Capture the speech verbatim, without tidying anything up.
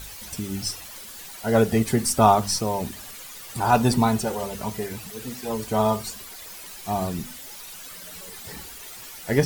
teams. I got a day trade stocks, so I had this mindset where like, okay, working sales jobs. Um,